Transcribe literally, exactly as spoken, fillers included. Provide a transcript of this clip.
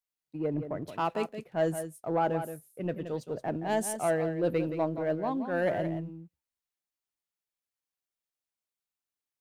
be an important topic because a lot of individuals with M S are living longer and longer, and